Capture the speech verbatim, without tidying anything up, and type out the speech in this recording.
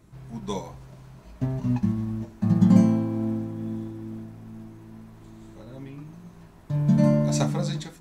o Dó. Para mim. Essa frase a gente já